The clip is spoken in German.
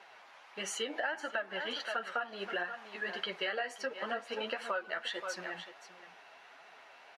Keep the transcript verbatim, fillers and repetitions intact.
Wir sind also beim Bericht von Frau Niebler über die Gewährleistung unabhängiger Folgenabschätzungen.